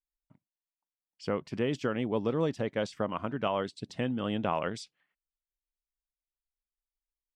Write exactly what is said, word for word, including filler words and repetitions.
So today's journey will literally take us from one hundred dollars to ten million dollars.